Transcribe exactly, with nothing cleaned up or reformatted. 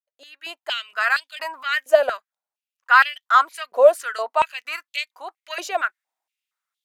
EB कामगारांकडेन वाद जालो कारण आमचो घोळ सोडोवपाखातीर ते खूब पयशे मागतात.